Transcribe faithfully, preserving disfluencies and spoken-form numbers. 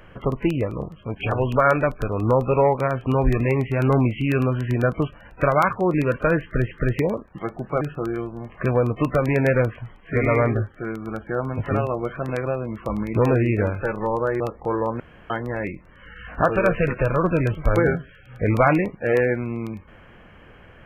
tortilla, ¿no? Son chavos banda, pero no drogas, no violencia, no homicidios, no asesinatos, trabajo, libertad de expresión. Recuperes a Dios, ¿no? Qué bueno, tú también eras sí, de la banda. Este, desgraciadamente uh-huh. era la oveja negra de mi familia. No me digas. El terror ahí a Colonia, España y... Ah, tú eras el terror de la España. Pues, ¿el Vale? En...